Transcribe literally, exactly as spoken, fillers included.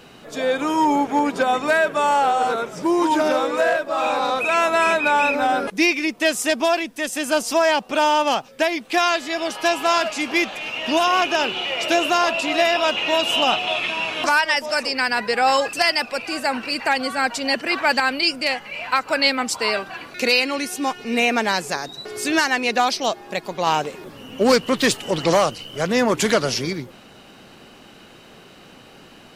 Ceru buđan lebac, buđan lebac, na na na na. Dignite se, borite se za svoja prava, da im kažemo šta znači biti gladan, šta znači nemat posla. dvanaest godina na birou, sve nepotizam u pitanje, znači ne pripadam nigdje ako nemam štelu. Krenuli smo, nema nazad. Svima nam je došlo preko glave. Ovo je protest od gladi, ja nemam od čega da živim.